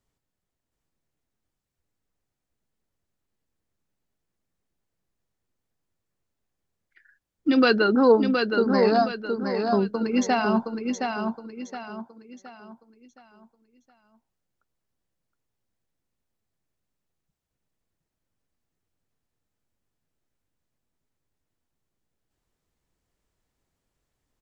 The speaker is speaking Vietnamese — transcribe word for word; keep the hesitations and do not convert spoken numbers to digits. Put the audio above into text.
Nhưng mà tớ nhưng thường mà tớ thường thấy thường nhưng là mà tớ thường thấy là ừ, không thường nghĩ thấy là ừ, sao không nghĩ ừ, sao không nghĩ sao không nghĩ sao không nghĩ sao không nghĩ sao